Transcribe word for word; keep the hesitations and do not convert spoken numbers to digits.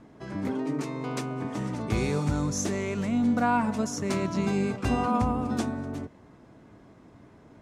Eu não sei lembrar você de cor.